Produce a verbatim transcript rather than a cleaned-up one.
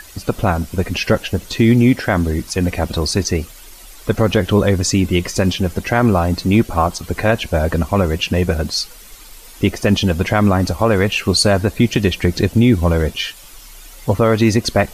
is the plan for the construction of two new tram routes in the capital city. The project will oversee the extension of the tram line to new parts of the Kirchberg and Hollerich neighbourhoods. The extension of the tram line to Hollerich will serve the future district of New Hollerich. Authorities expect